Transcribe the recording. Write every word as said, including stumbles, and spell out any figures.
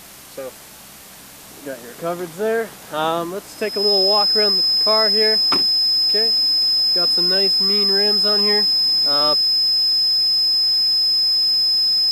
So you got your coverage there. Um, let's take a little walk around the car here. Okay, got some nice mean rims on here. Uh,